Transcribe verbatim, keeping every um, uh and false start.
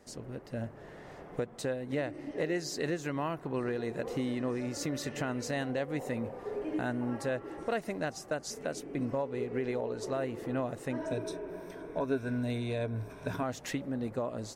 So, but uh, but uh, yeah, it is it is remarkable, really, that he you know he seems to transcend everything, and uh, but I think that's that's that's been Bobby really all his life. You know, I think that other than the um, the harsh treatment he got as